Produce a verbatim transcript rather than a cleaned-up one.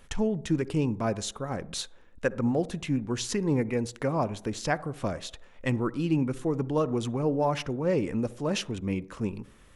told to the king by the scribes, that the multitude were sinning against God as they sacrificed, and were eating before the blood was well washed away and the flesh was made clean.